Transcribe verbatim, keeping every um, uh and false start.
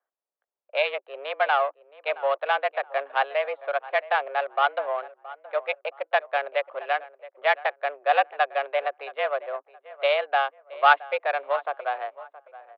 ਇਹ ਯਕੀਨੀ ਬਣਾਓ ਕਿ ਬੋਤਲਾਂ ਦੇ ਢੱਕਣ ਹਾਲੇ ਵੀ ਸੁਰੱਖਿਅਤ ਢੰਗ ਨਾਲ ਬੰਦ ਹੋਣ, ਕਿਉਂਕਿ ਇੱਕ ਢੱਕਣ ਦੇ ਖੁੱਲਣ ਜਾਂ ਢੱਕਣ ਗਲਤ ਲੱਗਣ ਦੇ ਨਤੀਜੇ ਵਜੋਂ ਤੇਲ ਦਾ ਵਾਸ਼ਪੀਕਰਨ ਹੋ ਸਕਦਾ ਹੈ।